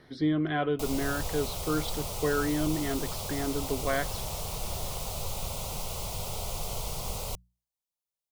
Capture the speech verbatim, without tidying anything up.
The museum added America's first aquarium and expanded the wax